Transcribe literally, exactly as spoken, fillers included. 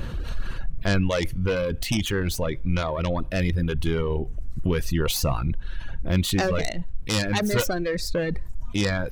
And like the teacher's like, no, I don't want anything to do with your son. And she's okay. like, yeah, I misunderstood. So, yeah,